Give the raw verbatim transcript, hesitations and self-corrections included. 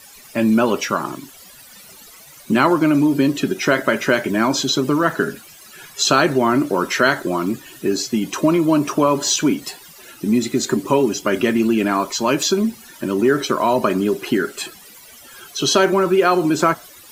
and mellotron. Now we're going to move into the track-by-track analysis of the record. Side one, or track one, is the twenty-one twelve Suite. The music is composed by Geddy Lee and Alex Lifeson, and the lyrics are all by Neil Peart. So side one of the album is